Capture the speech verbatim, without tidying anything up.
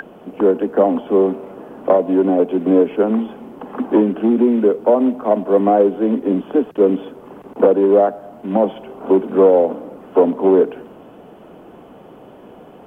Security Council of the United Nations, including the uncompromising insistence that Iraq must withdraw from Kuwait.